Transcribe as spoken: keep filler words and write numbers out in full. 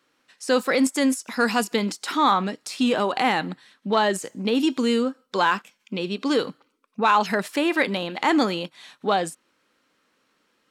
So for instance, her husband, Tom, T O M, was navy blue, black, navy blue, while her favorite name, Emily, was